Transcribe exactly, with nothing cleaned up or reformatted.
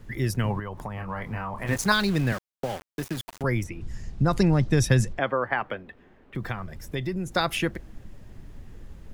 is no real plan right now, and it's not even their fault. This is crazy. Nothing like this has ever happened to comics. They didn't stop shipping